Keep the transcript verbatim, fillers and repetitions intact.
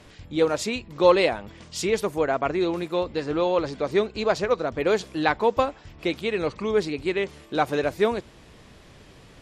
y aún así golean. Si esto fuera partido único, desde luego la situación iba a ser otra, pero es la Copa que quieren los clubes y que quiere la Federación